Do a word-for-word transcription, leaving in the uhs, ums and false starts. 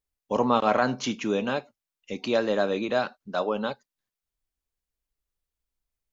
Horma garrantzitsuenak, ekialdera begira dagoenak.